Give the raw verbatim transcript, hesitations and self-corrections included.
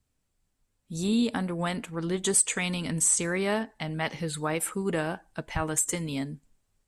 Yi underwent religious training in Syria and met his wife Huda, a Palestinian.